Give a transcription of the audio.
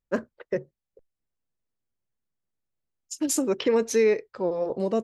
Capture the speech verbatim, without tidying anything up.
そうそうそう、気持ち、こう、戻っ